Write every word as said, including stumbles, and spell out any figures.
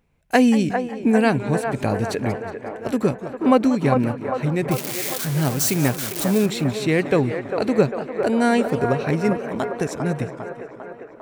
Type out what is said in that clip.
ꯑꯩ ꯉꯔꯥꯡ ꯍꯣꯁꯄꯤꯇꯥꯜꯗ ꯆꯠꯂꯨꯏ ꯑꯗꯨꯒ ꯃꯗꯨ ꯌꯥꯝꯅ ꯍꯩꯅꯗꯦ꯫ ꯑꯅꯥꯕꯁꯤꯡꯅ ꯐꯃꯨꯡꯁꯤꯡ ꯁꯦꯌꯔ ꯇꯧꯏ ꯑꯗꯨꯒ ꯇꯉꯥꯏꯐꯗꯕ ꯍꯥꯏꯖꯤꯟ ꯑꯃꯠꯇ ꯆꯠꯅꯗꯦ꯫